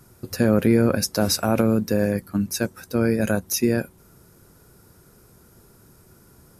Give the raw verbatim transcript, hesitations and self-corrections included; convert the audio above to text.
Teorio estas aro de konceptoj racie